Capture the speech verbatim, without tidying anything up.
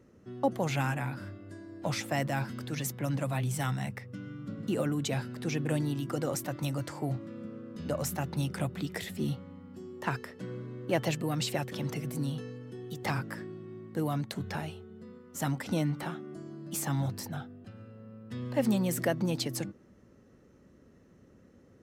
O pożarach, o Szwedach, którzy splądrowali zamek i o ludziach, którzy bronili go do ostatniego tchu, do ostatniej kropli krwi. Tak, ja też byłam świadkiem tych dni. I tak, byłam tutaj, zamknięta i samotna. Pewnie nie zgadniecie, co